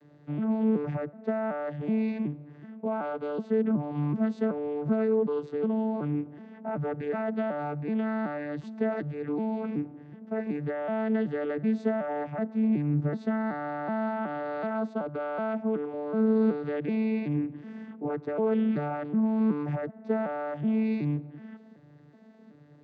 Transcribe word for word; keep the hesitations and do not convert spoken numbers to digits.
نور فتاحين وأبصرهم فسوف يبصرون أفبعذابنا يستعجلون فإذا نزل بساحتهم فساء صباح المنذرين وتول عنهم حتى حين